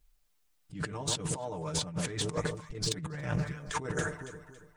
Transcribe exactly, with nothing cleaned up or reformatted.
You can also follow us on Facebook, Instagram, Twitter,